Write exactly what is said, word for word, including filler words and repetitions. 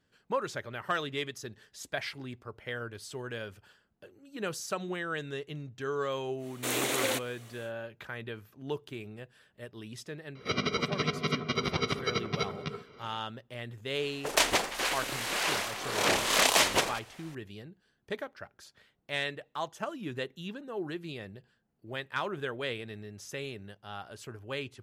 motorcycle. Now, Harley-Davidson specially prepared a sort of, you know, somewhere in the enduro neighborhood uh, kind of looking, at least, and, and performing performs fairly well. Um, and they are, you know, sort of by two Rivian pickup trucks. And I'll tell you that even though Rivian went out of their way in an insane uh, sort of way to